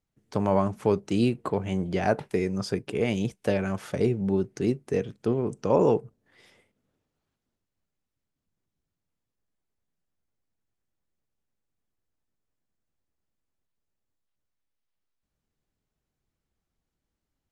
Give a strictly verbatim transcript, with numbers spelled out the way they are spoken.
Tomaban foticos en yate, no sé qué, Instagram, Facebook, Twitter, todo, todo.